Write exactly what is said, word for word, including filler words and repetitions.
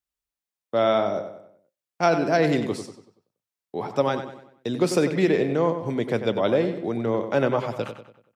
فهذا هاي هي القصة. وطبعا القصة الكبيرة إنه هم يكذبوا علي وإنه أنا ما حثق